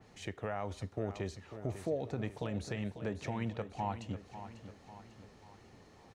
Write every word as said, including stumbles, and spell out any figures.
Shekarau supporters who fought at the Klim saying they joined the party.